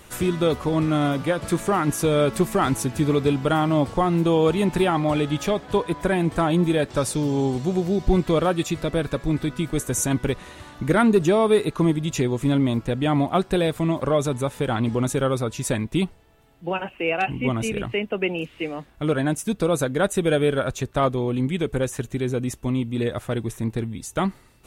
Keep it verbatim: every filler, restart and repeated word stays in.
Field con Get to France, to France, il titolo del brano, quando rientriamo alle diciotto e trenta in diretta su w w w punto radio città aperta punto i t. Questo è sempre Grande Giove e, come vi dicevo, finalmente abbiamo al telefono Rosa Zafferani. Buonasera Rosa, ci senti? Buonasera, sì, Buonasera. Sì, vi sento benissimo. Allora, innanzitutto Rosa, grazie per aver accettato l'invito e per esserti resa disponibile a fare questa intervista.